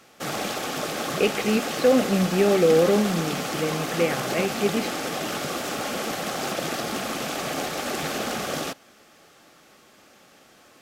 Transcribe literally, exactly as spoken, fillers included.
Eclipso inviò loro un missile nucleare che distrusse